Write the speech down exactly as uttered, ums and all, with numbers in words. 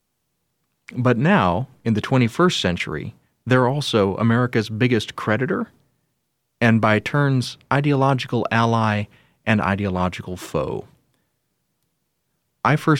But now, in the twenty-first century, they're also America's biggest creditor, and by turns, ideological ally and ideological foe. I first